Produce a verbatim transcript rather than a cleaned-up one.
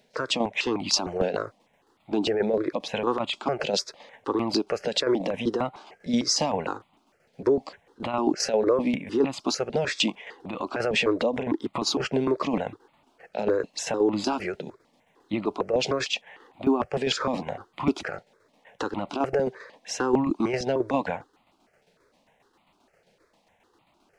kocią księgi Samuela. Będziemy mogli obserwować kontrast pomiędzy postaciami Dawida i Saula. Bóg dał Saulowi wiele sposobności, by okazał się dobrym i posłusznym mu królem. Ale Saul zawiódł. Jego pobożność była powierzchowna, płytka. Tak naprawdę Saul nie znał Boga.